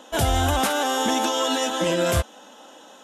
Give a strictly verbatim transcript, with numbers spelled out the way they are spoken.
Me gon' lick me like